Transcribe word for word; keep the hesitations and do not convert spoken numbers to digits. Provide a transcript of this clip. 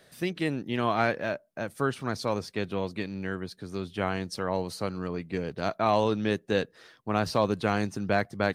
thinking, you know, I at, at first when I saw the schedule, I was getting nervous because those Giants are all of a sudden really good. I, I'll admit that when I saw the Giants in back-to-back